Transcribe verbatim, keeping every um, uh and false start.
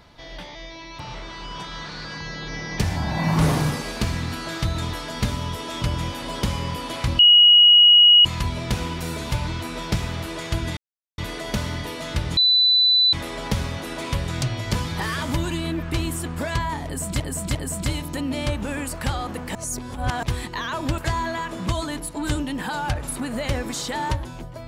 Just, just if the neighbors called the cops. I would fly like bullets, wounding hearts with every shot.